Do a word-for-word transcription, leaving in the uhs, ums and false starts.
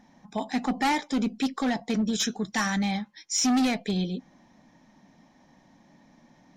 È coperto di piccole appendici cutanee, simili ai peli.